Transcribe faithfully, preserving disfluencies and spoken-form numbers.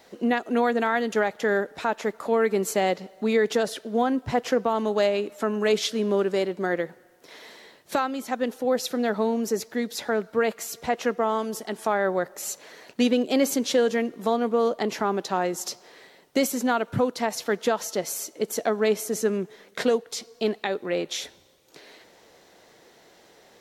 Northern Ireland Director Patrick Corrigan said, "We are just one petrol bomb away from racially motivated murder." Families have been forced from their homes as groups hurled bricks, petrol bombs and fireworks, leaving innocent children vulnerable and traumatised. This is not a protest for justice, it's a racism cloaked in outrage.